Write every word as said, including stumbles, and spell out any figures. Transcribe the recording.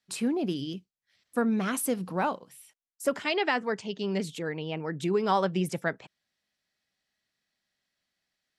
opportunity for massive growth. So kind of as we're taking this journey and we're doing all of these different